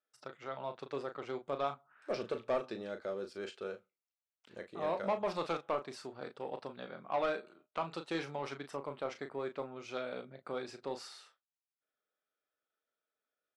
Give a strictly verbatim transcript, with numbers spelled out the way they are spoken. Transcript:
takže ono to dosť akože upadá. Možno third party nejaká vec, vieš, to je nejaký nejaká... No, možno third party sú, hej, to o tom neviem, ale tam to tiež môže byť celkom ťažké kvôli tomu, že macOS je dosť